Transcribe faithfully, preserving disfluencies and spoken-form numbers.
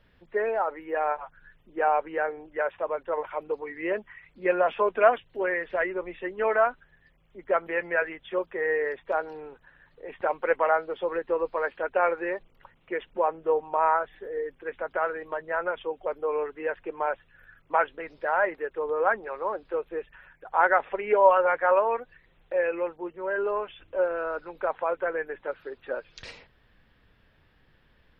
había ya habían ya estaban trabajando muy bien, y en las otras pues ha ido mi señora y también me ha dicho que están están preparando sobre todo para esta tarde, que es cuando más, eh, entre esta tarde y mañana son cuando los días que más más venta hay de todo el año, ¿no? Entonces, haga frío o haga calor, eh, los buñuelos eh, nunca faltan en estas fechas.